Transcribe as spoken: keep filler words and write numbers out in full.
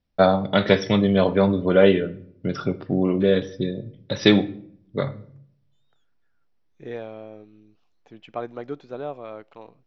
À un classement des meilleures viandes de volaille, euh, je mettrais le poulet assez, assez haut. Voilà. Et euh, tu, tu parlais de McDo tout à l'heure, euh, quand